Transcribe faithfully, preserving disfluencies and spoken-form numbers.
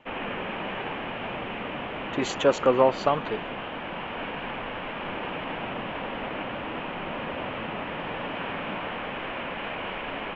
Ты сейчас сказал сам ты?